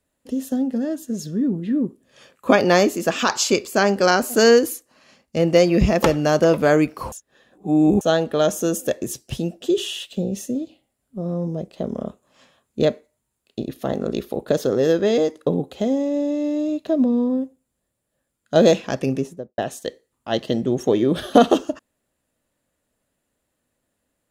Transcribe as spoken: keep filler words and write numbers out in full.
These sunglasses, woo, woo. Quite nice. It's a heart-shaped sunglasses. And then you have another very cool ooh, sunglasses that is pinkish. Can you see? Oh, my camera. Yep. It finally focus a little bit. Okay, come on. Okay, I think this is the best that I can do for you.